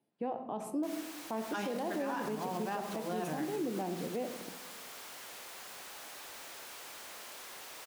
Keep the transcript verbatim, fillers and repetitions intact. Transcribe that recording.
Ya aslında farklı I şeyler de yapacak insan değilim bence ve